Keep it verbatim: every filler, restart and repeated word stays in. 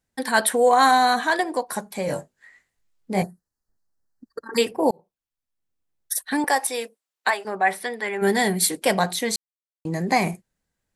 다 좋아하는 것 같아요. 네. 그리고 한 가지, 아, 이걸 말씀드리면은 쉽게 맞출 수 있는데,